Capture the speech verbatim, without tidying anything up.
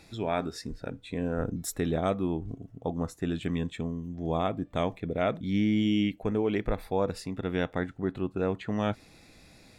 zoado, assim, sabe? Tinha destelhado, algumas telhas de amianto tinham voado e tal, quebrado. E quando eu olhei pra fora, assim, pra ver a parte de cobertura do hotel, tinha uma